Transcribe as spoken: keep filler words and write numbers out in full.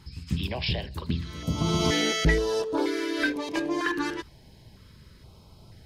y no ser comido.